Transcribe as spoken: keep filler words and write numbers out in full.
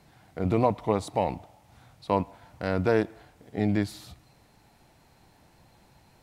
uh, do not correspond. So uh, they, in this